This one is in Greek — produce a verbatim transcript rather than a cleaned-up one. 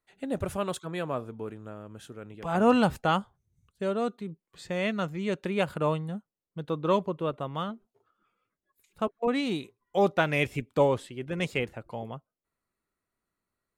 Ε, ναι, προφανώς καμία ομάδα δεν μπορεί να μεσουρανεί για παρόλα πάντα. Αυτά, θεωρώ ότι σε ένα, δύο, τρία χρόνια, με τον τρόπο του Αταμάν, θα μπορεί όταν έρθει η πτώση, γιατί δεν έχει έρθει ακόμα,